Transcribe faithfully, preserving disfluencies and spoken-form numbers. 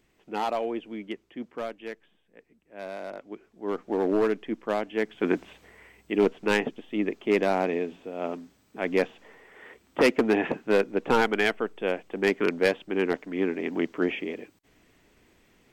It's not always we get two projects. Uh, we're, we're awarded two projects, so that's, you know, it's nice to see that K D O T is, um, I guess, taking the, the, the time and effort to, to make an investment in our community, and we appreciate it.